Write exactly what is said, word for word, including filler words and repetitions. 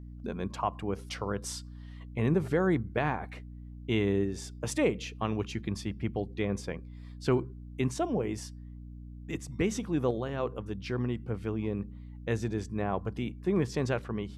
and then topped with turrets. And in the very back is a stage on which you can see people dancing. So in some ways, it's basically the layout of the Germany Pavilion as it is now. But the thing that stands out for me